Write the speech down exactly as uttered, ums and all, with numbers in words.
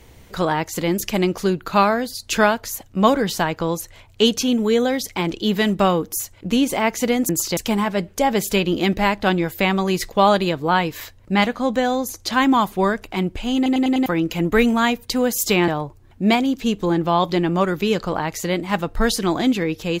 Vehicle accidents can include cars, trucks, motorcycles, eighteen-wheelers, and even boats. These accidents can have a devastating impact on your family's quality of life. Medical bills, time off work, and pain and suffering can bring life to a standstill. Many people involved in a motor vehicle accident have a personal injury case